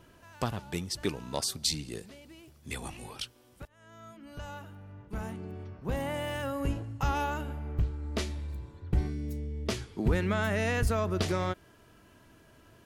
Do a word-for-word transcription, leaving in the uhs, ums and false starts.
Parabéns pelo nosso dia, meu amor. When my hair's all but gone.